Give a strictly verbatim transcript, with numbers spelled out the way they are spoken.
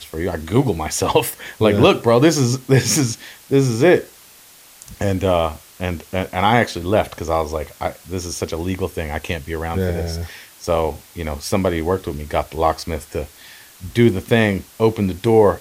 for you. I Google myself like, yeah. look, bro, this is this is this is it. And uh, and and I actually left because I was like, I, this is such a legal thing. I can't be around yeah. for this. So you know, somebody who worked with me got the locksmith to do the thing, open the door,